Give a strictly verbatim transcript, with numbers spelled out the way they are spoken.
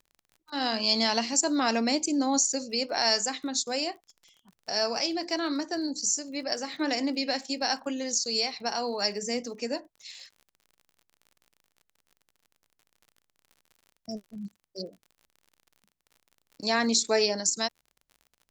آه، يعني على حسب معلوماتي ان هو الصيف بيبقى زحمة شوية. آه، واي مكان عامة في الصيف بيبقى زحمة، لان بيبقى فيه بقى كل السياح بقى واجازات وكده. يعني شوية انا سمعت.